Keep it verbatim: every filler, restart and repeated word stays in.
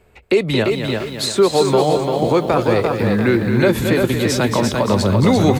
Eh bien, eh bien, ce roman reparaît le neuf février cinquante-trois dans un nouveau